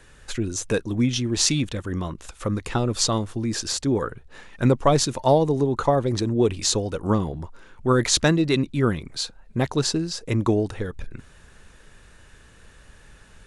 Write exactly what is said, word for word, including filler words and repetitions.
that Luigi received every month from the Count of San Felice's steward, and the price of all the little carvings in wood he sold at Rome, were expended in earrings, necklaces, and gold hairpin.